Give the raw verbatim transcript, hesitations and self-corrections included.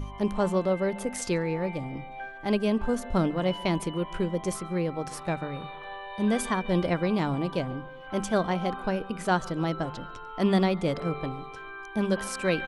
and puzzled over its exterior again, and again postponed what I fancied would prove a disagreeable discovery. And this happened every now and again, until I had quite exhausted my budget, and then I did open it, and looked straight